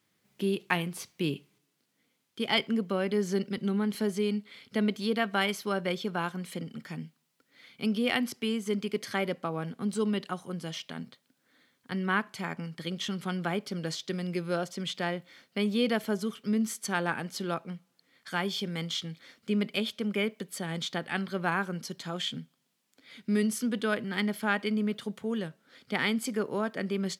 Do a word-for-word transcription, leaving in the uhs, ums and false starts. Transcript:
G eins b. Die alten Gebäude sind mit Nummern versehen, damit jeder weiß, wo er welche Waren finden kann. In G eins b sind die Getreidebauern und somit auch unser Stand. An Markttagen dringt schon von weitem das Stimmengewirr aus dem Stall, wenn jeder versucht, Münzzahler anzulocken. Reiche Menschen, die mit echtem Geld bezahlen, statt andere Waren zu tauschen. Münzen bedeuten eine Fahrt in die Metropole, der einzige Ort, an dem es